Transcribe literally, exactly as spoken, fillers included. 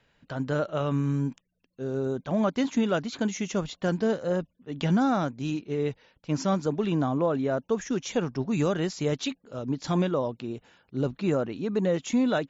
단다 음 당원가 댄슈일라 디스컨디 슈초치 단다 게나 디 팅산 잠불이나 로리아 톱슈 체르 두고 요레스 야직 미참멜로기 럽기 요레 이베네 춘일라